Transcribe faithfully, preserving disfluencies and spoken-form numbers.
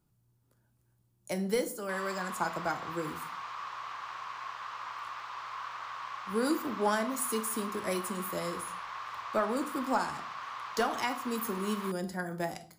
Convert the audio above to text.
In this story, we're going to talk about Ruth. Ruth one, sixteen through eighteen says, "But Ruth replied, 'Don't ask me to leave you and turn back.